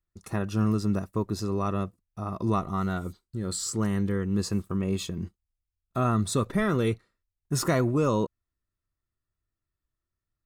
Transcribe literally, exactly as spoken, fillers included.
kind of journalism that focuses a lot of uh, a lot on uh, you know, slander and misinformation. Um, so apparently, this guy Will,